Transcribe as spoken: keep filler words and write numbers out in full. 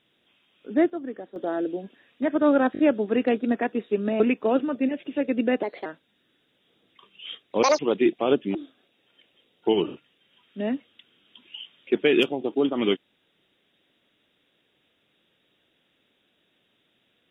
Δεν το βρήκα αυτό το άλμπουμ. Μια φωτογραφία που βρήκα εκεί με κάτι σημαία. Πολύ κόσμο, την έσκυσα και την πέταξα. Ωραία, πάρε την. Cool. Ναι. Και έχουμε τα απόλυτα με το.